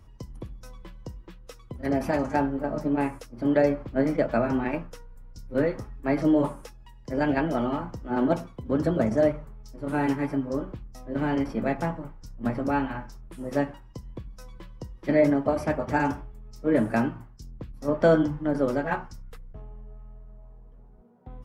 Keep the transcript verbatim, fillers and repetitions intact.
Đây là size của Samsung Optima. Trong đây nó giới thiệu cả ba máy. Với máy số một, thời gian gắn của nó là mất bốn phẩy bảy giây, máy số hai là hai trăm bốn mươi, máy số hai là chỉ bypass thôi, máy số ba là mười giây. Trên đây nó có cycle time, số điểm cắm, số turn nó dồn jack up,